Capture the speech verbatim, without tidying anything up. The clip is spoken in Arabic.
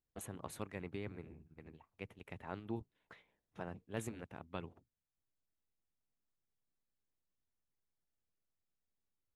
مثلا آثار جانبية من من الحاجات اللي كانت عنده، فلازم نتقبله.